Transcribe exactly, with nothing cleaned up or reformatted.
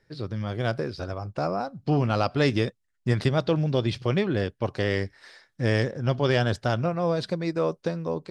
Eso, te imagínate, se levantaban, ¡pum!, a la Play. Y, y encima todo el mundo disponible, porque eh, no podían estar. No, no, es que me he ido, tengo